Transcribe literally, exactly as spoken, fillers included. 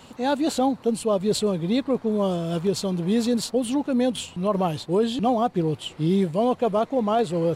é a aviação, tanto a aviação agrícola como a aviação de business ou deslocamentos normais. Hoje não há pilotos e vão acabar com mais, ou